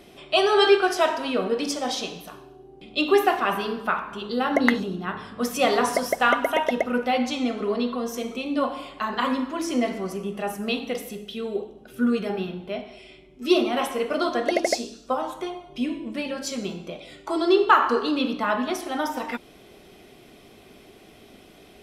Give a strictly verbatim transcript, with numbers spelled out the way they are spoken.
E non lo dico certo io, lo dice la scienza. In questa fase, infatti, la mielina, ossia la sostanza che protegge i neuroni consentendo um, agli impulsi nervosi di trasmettersi più fluidamente, viene ad essere prodotta dieci volte più velocemente, con un impatto inevitabile sulla nostra capacità